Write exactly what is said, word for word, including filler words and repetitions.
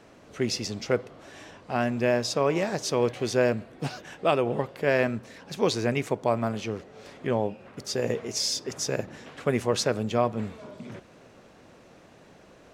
pre-season trip. And uh, so, yeah, so it was um, a lot of work. Um, I suppose as any football manager, you know, it's a, it's, it's a twenty-four seven job. And